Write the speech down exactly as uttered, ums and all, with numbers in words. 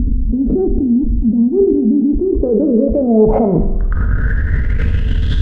দারুণভাবে রীতির পদক জিতে নিয়েছেন।